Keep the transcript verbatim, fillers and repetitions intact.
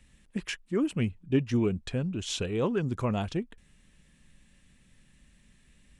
"Excuse me, did you intend to sail in the Carnatic?"